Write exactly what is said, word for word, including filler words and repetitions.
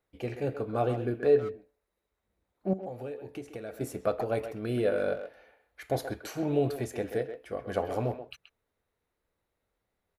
Et quelqu'un comme Marine Le Pen, ou en vrai, ok, ce qu'elle a fait, c'est pas correct, mais euh, je pense que tout le monde fait ce qu'elle fait, tu vois. Mais genre vraiment,